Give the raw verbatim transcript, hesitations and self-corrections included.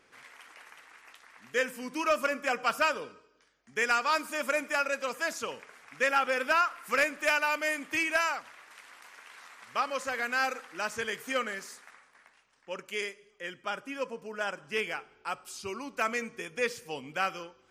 del futuro frente al pasado, del avance frente al retroceso, de la verdad frente a la mentira. Vamos a ganar las elecciones porque el Partido Popular llega absolutamente desfondado